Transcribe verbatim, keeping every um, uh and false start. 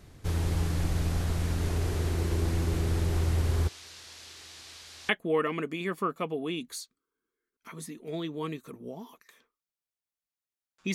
Ward, I'm going to be here for a couple weeks. I was the only one who could walk.